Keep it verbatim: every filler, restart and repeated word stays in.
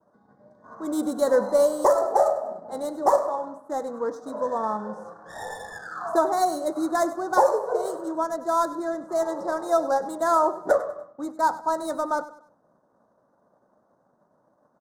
We need to get her bathed and into a home setting where she belongs. So hey, if you guys live out of state and you want a dog here in San Antonio, let me know. We've got plenty of them up